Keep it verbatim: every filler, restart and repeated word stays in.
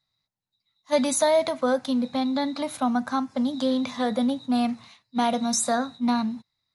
Her desire to work independently from a company gained her the nickname Mademoiselle None.